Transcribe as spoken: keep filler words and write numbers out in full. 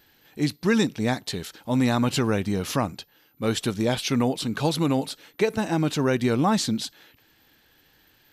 is brilliantly active on the amateur radio front. Most of the astronauts and cosmonauts get their amateur radio license